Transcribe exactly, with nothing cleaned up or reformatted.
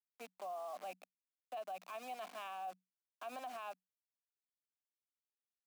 people, like, said, like, I'm going to have, I'm going to have